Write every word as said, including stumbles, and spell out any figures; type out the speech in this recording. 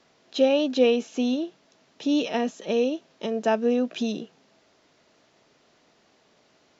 J J C P S A and W P